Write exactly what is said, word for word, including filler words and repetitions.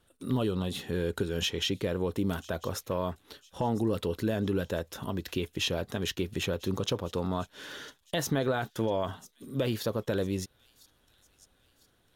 Nagyon nagy közönség siker volt, imádták azt a hangulatot, lendületet, amit képviseltem, és képviseltünk a csapatommal. Ezt meglátva behívtak a televízió.